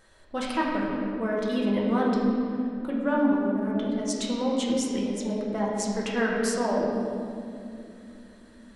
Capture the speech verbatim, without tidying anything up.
What Capper, were it even in London, could rumble around it as tumultuously as Macbeth's perturbed soul?